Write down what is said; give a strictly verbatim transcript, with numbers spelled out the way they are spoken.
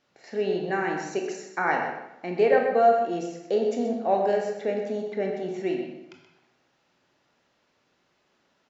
three nine six I and date of birth is eighteenth August twenty twenty-three.